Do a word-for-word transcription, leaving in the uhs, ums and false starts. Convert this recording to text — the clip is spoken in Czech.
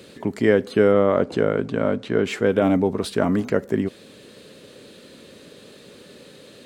kluky, ať, ať, ať, ať Švéda nebo prostě Amíka, který